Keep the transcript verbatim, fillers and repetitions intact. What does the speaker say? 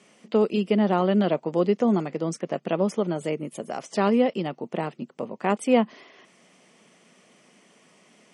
и генерален раководител на Македонската православна заедница за Австралија, инаку правник по вокација.